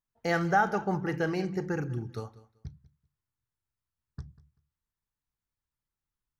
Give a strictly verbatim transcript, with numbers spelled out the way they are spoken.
È andato completamente perduto.